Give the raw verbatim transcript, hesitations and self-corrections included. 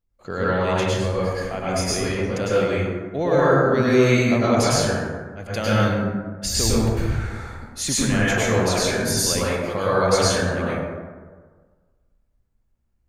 Girl book, obviously, like Dudley, or really a Western. I've done soap, supernatural Westerns, like horror Western, like